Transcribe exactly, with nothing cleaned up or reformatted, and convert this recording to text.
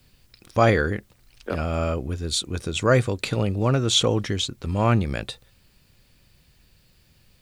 fired yep. uh, with his with his rifle, killing one of the soldiers at the monument.